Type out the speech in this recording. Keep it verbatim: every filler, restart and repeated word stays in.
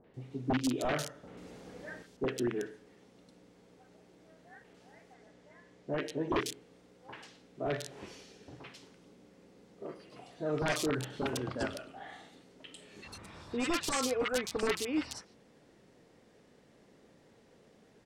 B E R, lip reader. All right, thank you. Bye. Okay, that was awkward. Sign this down. So you guys saw me ordering some more bees?